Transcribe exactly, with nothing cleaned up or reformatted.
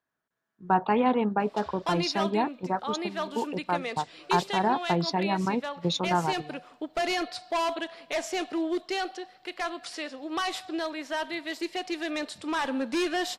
Batailaren baitako paisaia erakusten dugu epaltzak, hartara paisaia maiz desolagarria. O parente pobre é sempre o utente que acaba por ser o mais penalizado em vez de efetivamente tomar medidas